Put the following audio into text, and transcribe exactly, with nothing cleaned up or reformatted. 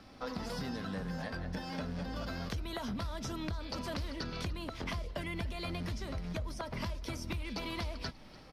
sinirlerine. Kimi lahmacundan utanır, kimi her önüne gelene gıcık. Ya uzak herkes birbirine.